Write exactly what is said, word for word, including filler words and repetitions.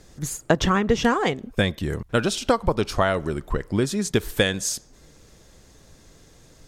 a time to shine. Thank you. Now, just to talk about the trial really quick, Lizzie's defense